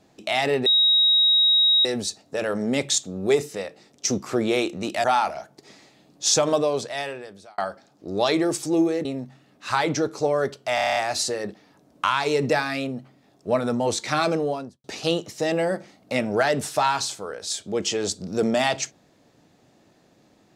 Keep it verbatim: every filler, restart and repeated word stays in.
additives that are mixed with it to create the product. Some of those additives are lighter fluid, hydrochloric acid, iodine. One of the most common ones, paint thinner, and red phosphorus, which is the match.